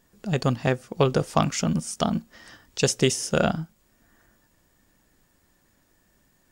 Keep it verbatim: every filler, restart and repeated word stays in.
I don't have all the functions done, just this uh,